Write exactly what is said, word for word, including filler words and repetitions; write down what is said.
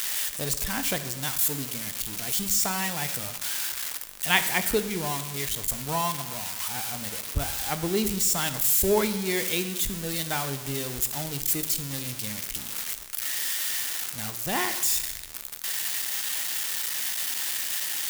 that his contract is not fully guaranteed. Like, he signed like a, and I, I could be wrong here, so if I'm wrong, I'm wrong. I, I admit it. But I believe he signed a four-year, eighty-two million dollars deal with only fifteen million dollars guaranteed. Now that